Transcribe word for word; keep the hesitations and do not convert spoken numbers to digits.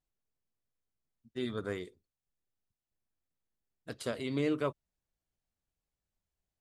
जी बताइए। अच्छा, ईमेल का।